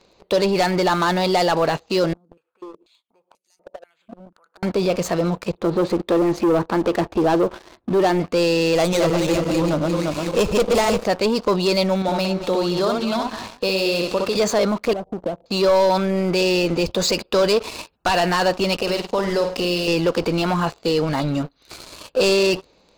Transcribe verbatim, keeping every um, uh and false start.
Los irán de la mano en la elaboración, ¿no?, de este, de este plan que para nosotros es muy importante, ya que sabemos que estos dos sectores han sido bastante castigados durante el año dos mil veintiuno, ¿no? Este plan estratégico viene en un momento idóneo eh, porque ya sabemos que la situación de, de estos sectores para nada tiene que ver con lo que, lo que teníamos hace un año. Eh,